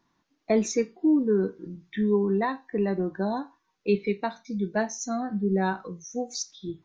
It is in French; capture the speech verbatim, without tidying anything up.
Elle s'écoule du au lac Ladoga et fait partie du bassin de la Vouvsky.